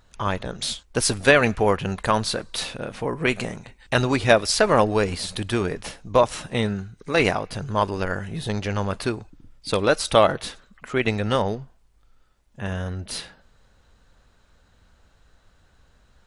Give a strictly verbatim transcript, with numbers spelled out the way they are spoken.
items. That's a very important concept uh, for rigging. And we have several ways to do it, both in layout and modeler using Genoma two. So let's start creating a null and